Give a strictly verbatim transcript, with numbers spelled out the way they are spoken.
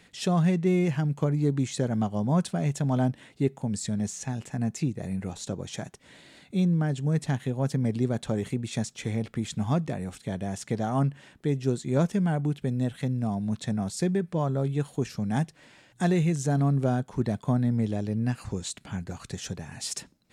شاهد همکاری بیشتر مقامات و احتمالاً یک کمیسیون سلطنتی در این راستا باشد. این مجموعه تحقیقات ملی و تاریخی بیش از چهل پیشنهاد دریافت کرده است که در آن به جزئیات مربوط به نرخ نامتناسب بالای خشونت علیه زنان و کودکان ملل نخست پرداخته شده است.